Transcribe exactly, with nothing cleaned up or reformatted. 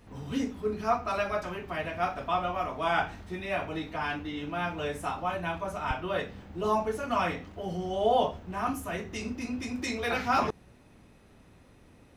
โอ้ยคุณครับตอนแรกว่าจะไม่ไปนะครับแต่ป้าแม่ว่าบอกว่าที่นี่บริการดีมากเลยสระว่ายน้ำก็สะอาดด้วยลองไปสักหน่อยโอ้โหน้ำใสติ๋งติ๋งติ๋งติ๋งเลยนะครับ